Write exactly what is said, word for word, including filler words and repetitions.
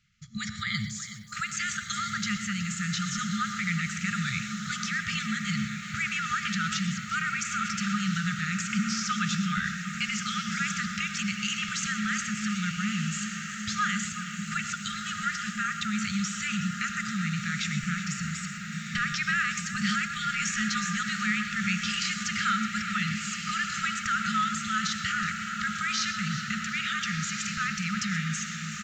With Quince. Quince has all the jet-setting essentials you'll want for your next getaway. Like European linen, premium luggage options, buttery soft Italian leather bags, and so much more. And is all priced at fifty to eighty percent less than similar brands. Plus, Quince only works with factories that use safe, ethical manufacturing practices. Pack your bags with high-quality essentials you'll be wearing for vacations to come with Quince. Go to quince dot com slash pack for free shipping and three hundred sixty-five day returns.